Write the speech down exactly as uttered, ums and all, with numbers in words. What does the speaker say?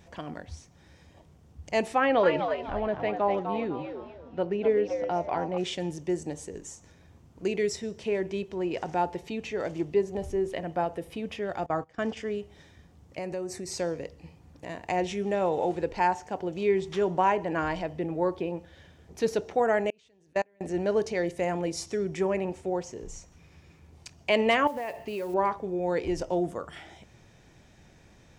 commerce. And finally, finally I want to thank all of you, the leaders of our nation's businesses, leaders who care deeply about the future of your businesses and about the future of our country and those who serve it. As you know, over the past couple of years, Jill Biden and I have been working to support our nation's veterans and military families through joining forces. And now that the Iraq War is over,